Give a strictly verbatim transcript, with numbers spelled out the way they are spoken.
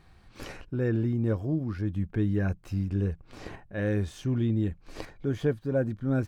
Les lignes rouges du pays a-t-il souligné. Le chef de la diplomatie